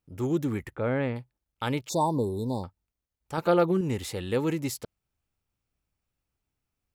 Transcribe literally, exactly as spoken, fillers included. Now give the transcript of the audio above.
दूद विठकळ्ळें आनी च्या मेळ्ळीना, ताका लागून निर्शेल्लेवरी दिसता.